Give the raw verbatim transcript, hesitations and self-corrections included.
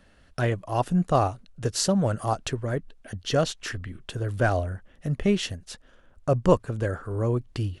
I have often thought that someone ought to write a just tribute to their valor and patience, a book of their heroic deeds.